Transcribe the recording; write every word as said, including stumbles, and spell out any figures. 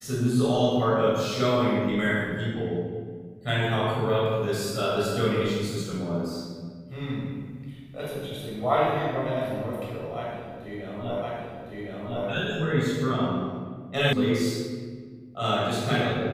So this is all part of showing the American people kind of how corrupt this uh, this donation system was. Hmm. That's interesting. Why did he run out of North Carolina? Do you know? Uh, Do you know? Uh, that is where he's from. And a place, uh, just kind of